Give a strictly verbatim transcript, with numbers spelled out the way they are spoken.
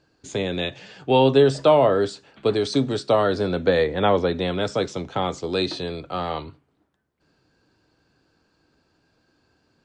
saying that, well, they're stars, but they're superstars in the Bay. And I was like, damn, that's like some consolation. Um,